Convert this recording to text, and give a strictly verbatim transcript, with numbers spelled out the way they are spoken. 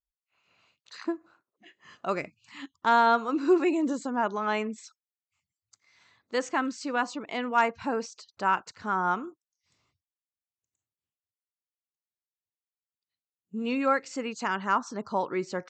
Okay, um, moving into some headlines. This comes to us from N Y Post dot com. New York City townhouse and occult researcher